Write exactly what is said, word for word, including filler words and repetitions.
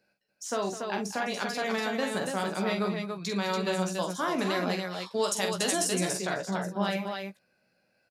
So, so I'm starting. I'm starting my own business. So I'm, I'm going to go do my own business full time. And they're like, "Well, what type of business are you going to start?" I was like,